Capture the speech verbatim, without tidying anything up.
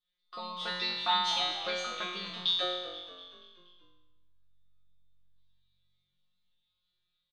¿Cómo fue tu infancia? ¿Puedes compartir un poquito?